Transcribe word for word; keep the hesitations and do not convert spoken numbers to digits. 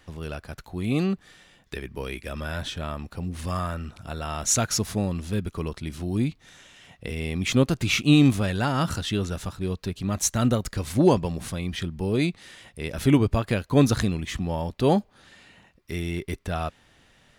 עברי להקת קווין, דויד בוי גם היה שם כמובן על הסקסופון ובקולות ליווי. משנות התשעים ואילך, השיר הזה הפך להיות כמעט סטנדרט קבוע במופעים של בוי, אפילו בפארק הירקון זכינו לשמוע אותו. את